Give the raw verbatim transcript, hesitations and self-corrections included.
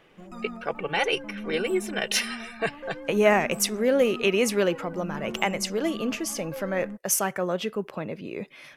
a bit problematic, really, isn't it? Yeah, it's really, it is really problematic, and it's really interesting from a, a psychological point of view,